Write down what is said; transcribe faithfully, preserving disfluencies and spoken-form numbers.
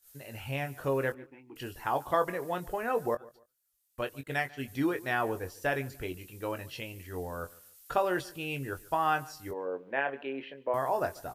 and hand code everything, which is how Carbonate one point oh works. But you can actually do it now with a settings page. You can go in and change your color scheme, your fonts, your navigation bar, all that stuff.